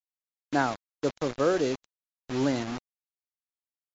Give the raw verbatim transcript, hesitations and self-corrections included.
Now, the perverted limb